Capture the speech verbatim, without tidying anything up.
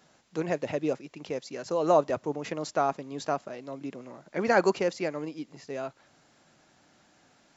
don't have the habit of eating K F C. Uh. So a lot of their promotional stuff and new stuff I normally don't know. Uh. Every time I go K F C, I normally eat is their